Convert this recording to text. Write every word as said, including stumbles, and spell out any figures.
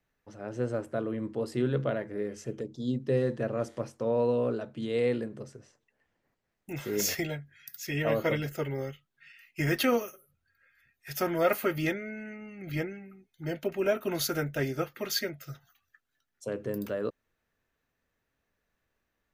O sea, haces hasta lo imposible para que se te quite, te raspas todo, la piel, entonces, sí, Sí, la- sí, está mejor el bastante. estornudar. Y de hecho, estornudar fue bien, bien, bien popular con un setenta y dos por ciento. setenta y dos.